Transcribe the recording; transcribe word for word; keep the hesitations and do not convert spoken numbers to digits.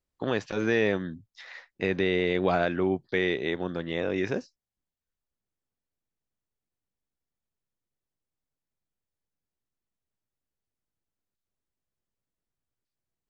como estas de, mm, eh, de Guadalupe, eh, Mondoñedo y esas.